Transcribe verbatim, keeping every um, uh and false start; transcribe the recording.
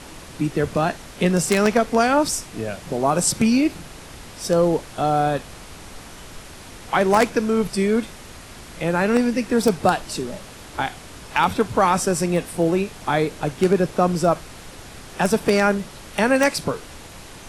beat their butt in the Stanley Cup playoffs. Yeah. With a lot of speed. So, uh, I like the move, dude, and I don't even think there's a but to it. I, after processing it fully, I, I give it a thumbs up as a fan and an expert.